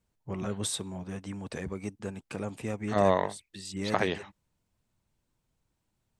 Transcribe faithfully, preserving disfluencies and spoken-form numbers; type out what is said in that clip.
والله بص، المواضيع دي متعبة جدا، الكلام فيها بيتعب اه، بس بزيادة صحيح. جدا.